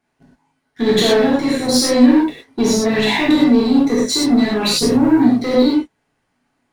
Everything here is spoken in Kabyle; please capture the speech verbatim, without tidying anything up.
Nǧeṛṛed tifuṣiḍin, yezmer lḥal ad ilint d tidmi ɣer uselwem n tallit.